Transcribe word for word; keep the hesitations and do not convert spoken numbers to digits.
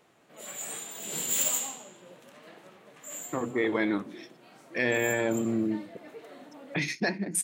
Ok, bueno. Em,